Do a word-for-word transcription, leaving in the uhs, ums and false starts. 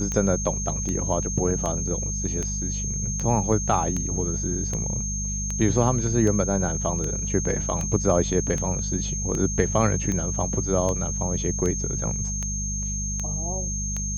是真的懂当地的话，就不会发生这种这些事情。通常会大意或者是什么，比如说他们就是原本在南方的人去北方，不知道一些北方的事情，或者是北方人去南方不知道南方的一些规则这样子。哦，